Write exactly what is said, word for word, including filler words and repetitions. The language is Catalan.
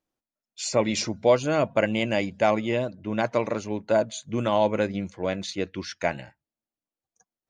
Se li suposa aprenent a Itàlia donat els resultats d'una obra d'influència toscana.